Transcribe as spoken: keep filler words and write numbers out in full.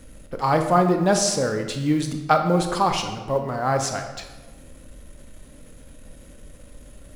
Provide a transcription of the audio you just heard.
but I find it necessary to use the utmost caution about my eyesight.